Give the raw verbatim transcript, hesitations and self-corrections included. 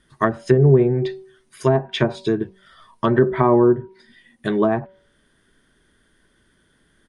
are thin-winged, flat-chested, underpowered, and lack